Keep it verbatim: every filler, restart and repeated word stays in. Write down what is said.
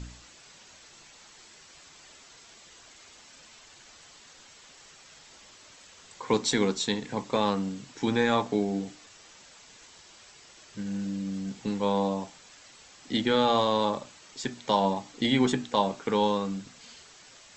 그렇지, 그렇지. 약간 분해하고, 음, 뭔가 이겨야 싶다, 이기고 싶다, 그런